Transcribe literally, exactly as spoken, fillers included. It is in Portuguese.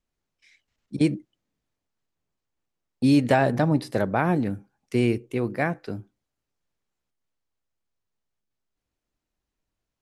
E, e dá, dá muito trabalho ter, ter o gato?